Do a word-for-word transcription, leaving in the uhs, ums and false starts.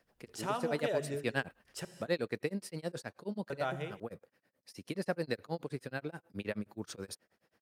que tu web se vaya a posicionar, ¿vale? Lo que te he enseñado es a cómo crear una web. Si quieres aprender cómo posicionarla, mira mi curso de